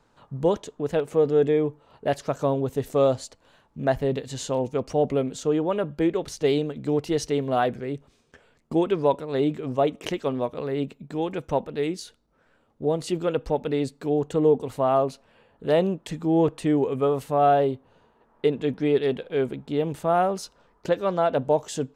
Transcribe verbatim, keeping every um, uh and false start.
But without further ado, let's crack on with the first method to solve your problem. So you want to boot up Steam, go to your Steam library, go to Rocket League, right click on Rocket League, go to properties. Once you've gone to properties, go to local files, then to go to verify integrated over game files. Click on that, a box should